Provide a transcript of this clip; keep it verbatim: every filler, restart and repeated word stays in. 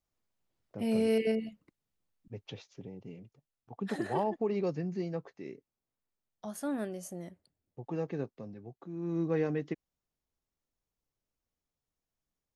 だったらへえ。めっちゃ失礼で、みたいな。僕んとこワーホリが全然いなくて、あ、そうなんですね。僕だけだったんで、僕が辞めて